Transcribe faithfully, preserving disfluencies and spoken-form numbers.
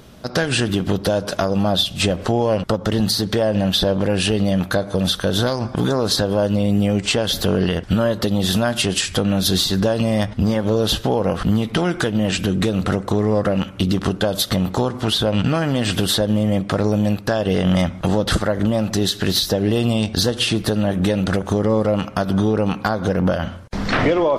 а также депутат Алмаз Джапуа по принципиальным соображениям, как он сказал, в голосовании не участвовали. Но это не значит, что на заседании не было споров не только между генпрокурором и депутатским корпусом, но и между самими парламентариями. Вот фрагменты из представлений, зачитанных генпрокурором Адгуром Агарба. Первое.